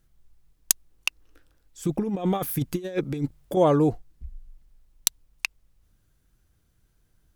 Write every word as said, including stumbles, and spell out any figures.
Sukulu mama fitiɛ ben koa lo.